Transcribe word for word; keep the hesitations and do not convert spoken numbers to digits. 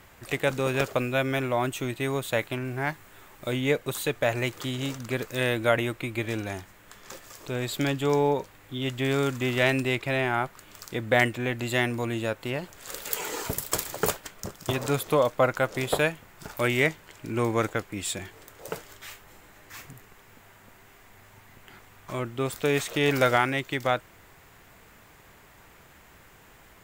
Ertiga दो हज़ार पंद्रह में लॉन्च हुई थी, वो सेकंड है और ये उससे पहले की ही गाड़ियों की ग्रिल है। तो इसमें जो ये जो डिज़ाइन देख रहे हैं आप, ये बेंटले डिज़ाइन बोली जाती है। ये दोस्तों अपर का पीस है और ये लोअर का पीस है। और दोस्तों इसके लगाने की बात